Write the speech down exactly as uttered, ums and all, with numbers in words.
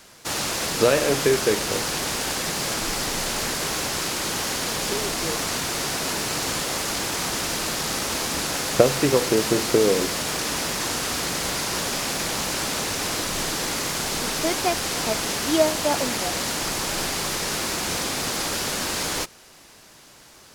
Sei ein Filzektor. Kannst dich auf jetzt nicht hören. Die Filzex helfen wir der Umwelt.